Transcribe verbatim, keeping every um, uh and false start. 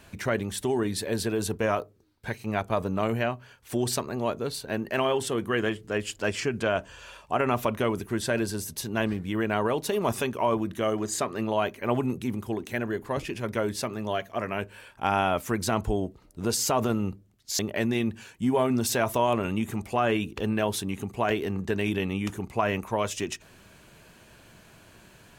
trading stories as it is about picking up other know-how for something like this. And and I also agree they they, they should, uh, I don't know if I'd go with the Crusaders as the t- name of your N R L team. I think I would go with something like, and I wouldn't even call it Canterbury or Christchurch, I'd go something like, I don't know, uh, for example, the Southern, and then you own the South Island and you can play in Nelson, you can play in Dunedin, and you can play in Christchurch.